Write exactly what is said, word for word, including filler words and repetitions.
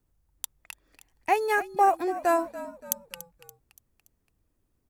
Enya kpɔ ngutɔ.